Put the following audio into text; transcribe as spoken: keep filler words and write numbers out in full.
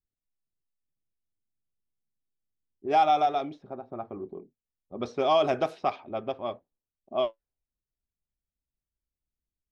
لا لا لا لا، ميسي خد احسن لاعب في البطوله. بس اه الهداف صح، الهداف اه. اه